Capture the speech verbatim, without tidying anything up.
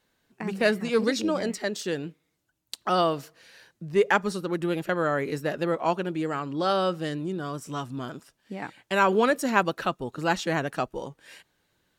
Because the original intention of the episodes that we're doing in February is that they were all going to be around love and, you know, it's love month. Yeah. And I wanted to have a couple because last year I had a couple.